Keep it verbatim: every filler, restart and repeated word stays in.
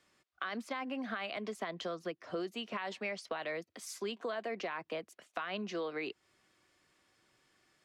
I'm snagging high-end essentials like cozy cashmere sweaters, sleek leather jackets, fine jewelry,